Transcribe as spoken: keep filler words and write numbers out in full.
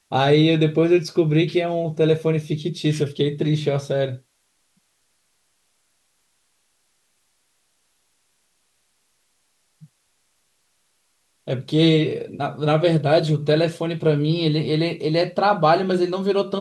Aí eu- depois eu descobri que é um telefone fictício. Eu fiquei triste, ó, sério. É porque, na, na verdade, o telefone pra mim, ele, ele, ele é trabalho, mas ele não virou